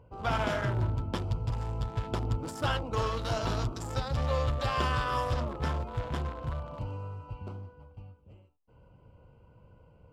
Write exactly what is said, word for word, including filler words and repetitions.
burn. The sun goes up, the sun goes down.